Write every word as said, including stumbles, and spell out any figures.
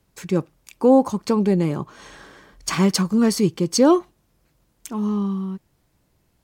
두렵고 걱정되네요. 잘 적응할 수 있겠죠? 어,